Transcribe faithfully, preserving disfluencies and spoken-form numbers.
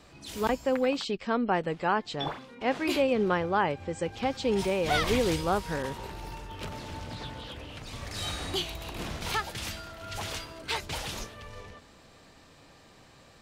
Like the way she come by the gacha. Every day in my life is a catching day. I really love her.